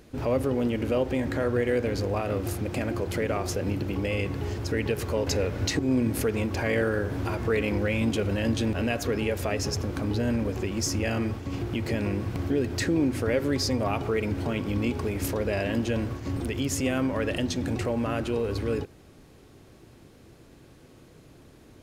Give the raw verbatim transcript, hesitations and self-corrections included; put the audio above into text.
However, when you're developing a carburetor, there's a lot of mechanical trade-offs that need to be made. It's very difficult to tune for the entire operating range of an engine, and that's where the E F I system comes in with the E C M. You can really tune for every single operating point uniquely for that engine. The E C M, or the engine control module, is really